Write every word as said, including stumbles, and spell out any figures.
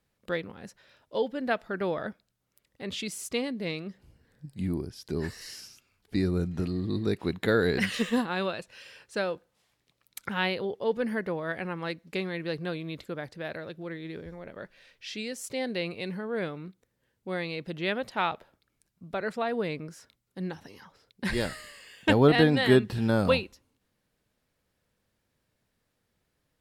brain-wise, opened up her door, and she's standing. You were still feeling the liquid courage. I was. So I open her door, and I'm like getting ready to be like, no, you need to go back to bed, or like, what are you doing, or whatever. She is standing in her room wearing a pajama top, butterfly wings, and nothing else. Yeah. That would have been then, good to know. Wait.